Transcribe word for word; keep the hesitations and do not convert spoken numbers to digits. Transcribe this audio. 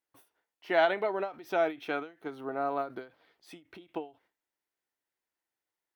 chatting, but we're not beside each other because we're not allowed to see people